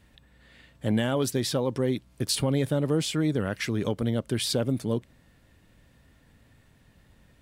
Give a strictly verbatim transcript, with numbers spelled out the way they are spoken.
And now, as they celebrate its twentieth anniversary, they're actually opening up their seventh location.